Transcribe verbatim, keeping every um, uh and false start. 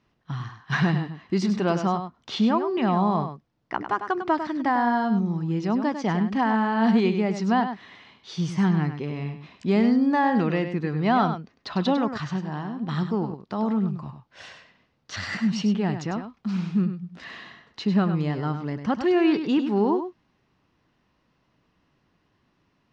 아 요즘 들어서 기억력 깜빡깜빡한다, 뭐 예전 같지 않다 얘기하지만 이상하게 옛날 노래 들으면 저절로 가사가 마구 떠오르는 거 참 신기하죠? 주현미의 러브레터 토요일 이 부